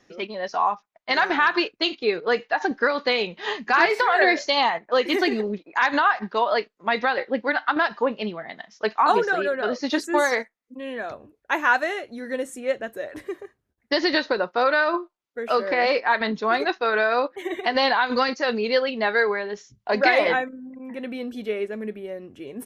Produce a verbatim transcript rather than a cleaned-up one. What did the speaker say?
taking this off. And yeah. I'm happy. Thank you. Like, that's a girl thing. Guys For don't sure. understand. Like, it's like, I'm not go like my brother, like we're not, I'm not going anywhere in this. Like, obviously, oh, no, no, no. this is just this for. Is... No, no, no. I have it. You're going to see it. That's it. This is just for the photo. For sure. Okay. I'm enjoying the photo. And then I'm going to immediately never wear this again. Right. I'm going to be in P Js. I'm going to be in jeans.